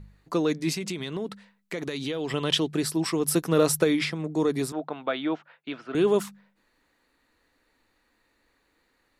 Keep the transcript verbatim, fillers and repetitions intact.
Около десяти минут, когда я уже начал прислушиваться к нарастающим в городе звукам боев и взрывов,